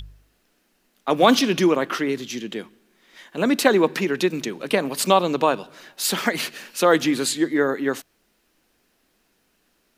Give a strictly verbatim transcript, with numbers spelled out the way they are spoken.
I want you to do what I created you to do. And let me tell you what Peter didn't do. Again, what's not in the Bible. Sorry, sorry, Jesus, you're, you're, you're